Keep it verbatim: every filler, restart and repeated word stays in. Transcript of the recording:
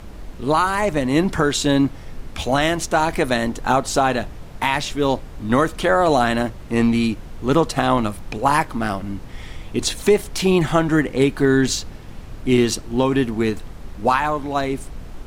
live and in-person Plan Stock event outside of Asheville, North Carolina, in the little town of Black Mountain. It's fifteen hundred acres, is loaded with wildlife,